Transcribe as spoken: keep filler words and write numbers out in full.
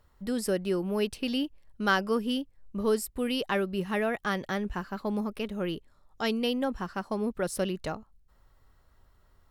দু যদিও মৈথিলী, মাগহী, ভোজপুৰী আৰু বিহাৰৰ আন আন ভাষাসমূহকে ধৰি অন্যান্য ভাষাসমূহ প্ৰচলিত।